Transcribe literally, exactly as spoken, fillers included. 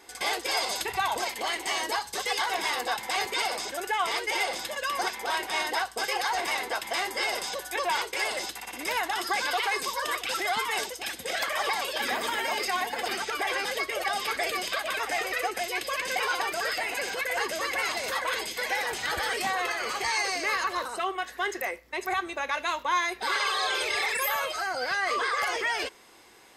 and two. Good go. Put one hand up, put the other hand up, and two. Good go. And two. Put one hand up, put the other hand up, and two. Good job. Yeah, that was great. Now go crazy. Here, on this. Okay, that's fine. Don't be shy. Go crazy. Go crazy. Go crazy. Go crazy. Go crazy. Go crazy. Yeah. Man, I had so much fun today. Thanks for having me, but I gotta go. Bye. Bye. All right.